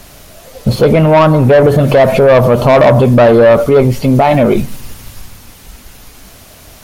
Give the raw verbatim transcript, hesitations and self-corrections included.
The second one is gravitational capture of a thought object by a pre-existing binary.